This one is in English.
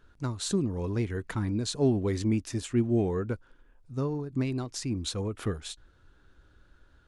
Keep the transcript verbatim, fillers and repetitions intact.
Now, sooner or later, kindness always meets its reward, though it may not seem so at first.